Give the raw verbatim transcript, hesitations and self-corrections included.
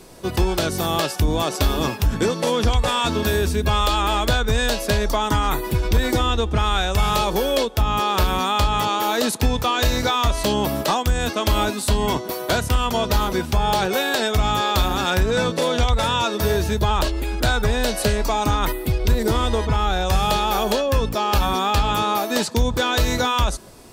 Tô nessa situação, eu tô jogado nesse bar, bebendo sem parar, ligando pra ela voltar. Escuta aí, garçom, aumenta mais o som, essa moda me faz lembrar. Eu tô jogado nesse bar, bebendo sem parar, ligando pra ela voltar. Desculpe aí, garçom.